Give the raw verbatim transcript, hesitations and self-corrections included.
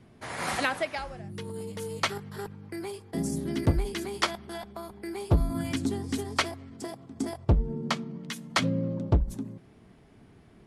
And I'll take y'all with us.